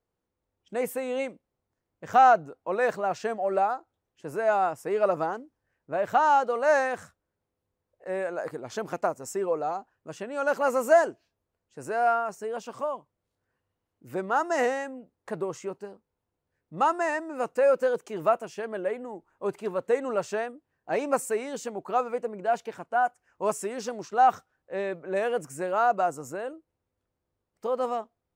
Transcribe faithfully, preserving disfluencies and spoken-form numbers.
שני שעירים. אחד הולך להשם עולה, שזה השעיר הלבן, והאחד הולך אה, להשם חטאת, השעיר עולה, והשני הולך לעזאזל, שזה השעיר השחור. ומה מהם קדוש יותר? מה מהם מבטא יותר את קרבת השם אלינו, או את קרבתנו לשם? האם השעיר שמוקרב בבית המקדש כחטאת, או השעיר שמושלך אה, לארץ גזרה בעזאזל? אותו דבר.